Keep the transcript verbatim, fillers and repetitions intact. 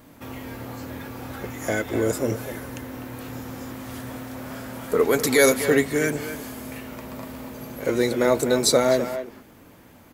Pretty happy with them. But it went together pretty good. Everything's mounted inside.